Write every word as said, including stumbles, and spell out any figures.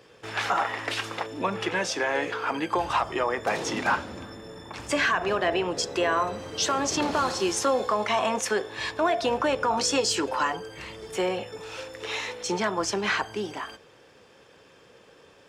啊，阮今仔是来和你讲合约的代志啦。这合约内面有一条，双星报喜所有公开演出，拢会经过公司的授权，这真正无啥物合理啦。